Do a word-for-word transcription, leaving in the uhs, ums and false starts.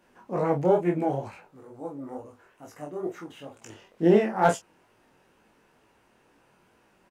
رباب مار. رباب مار. از کدام چوب ساخته؟ این از